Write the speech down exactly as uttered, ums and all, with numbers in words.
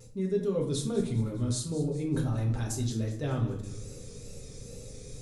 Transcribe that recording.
Near the door of the smoking room, a small incline passage led downward.